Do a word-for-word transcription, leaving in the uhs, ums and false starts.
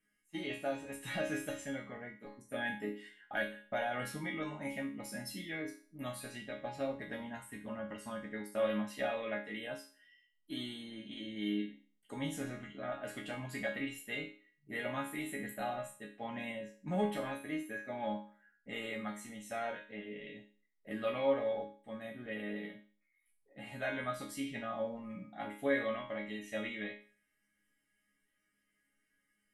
Sí, estás, estás, estás en lo correcto, justamente. A ver, para resumirlo en un ejemplo sencillo, es, no sé si te ha pasado que terminaste con una persona que te gustaba demasiado, la querías, y, y comienzas a escuchar, a escuchar música triste, y de lo más triste que estabas, te pones mucho más triste. Es como eh, maximizar eh, el dolor o ponerle, eh, darle más oxígeno a un, al fuego, ¿no? Para que se avive.